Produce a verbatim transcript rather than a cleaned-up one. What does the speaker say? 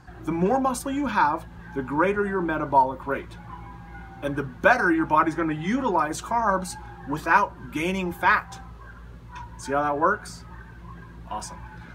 The more muscle you have, the greater your metabolic rate. And the better your body's going to utilize carbs without gaining fat. See how that works? Awesome.